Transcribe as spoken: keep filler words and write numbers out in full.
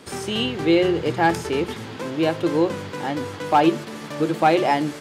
see where it has saved. We have to go and file, go to file and